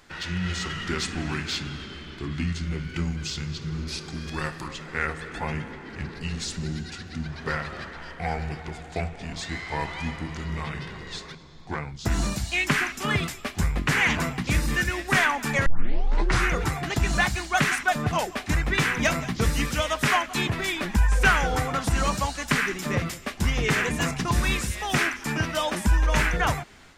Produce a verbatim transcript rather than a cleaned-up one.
Genius of desperation, the Legion of Doom sends new school rappers Half Pint and E-Smooth to do battle, armed with the funkiest hip-hop group of the nineties, Ground Zero. Incomplete! Ground Zero. It's the new realm, Eric. Looking back in retrospect, oh, could it be? Yep, the future of the funky beat. Zone of zero funkativity, baby. Yeah, this is Cool E-Smooth, for those who don't know.